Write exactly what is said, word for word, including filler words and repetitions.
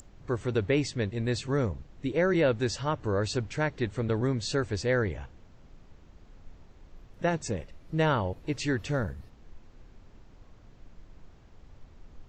for the basement in this room. The area of this hopper are subtracted from the room's surface area. That's it. Now, it's your turn.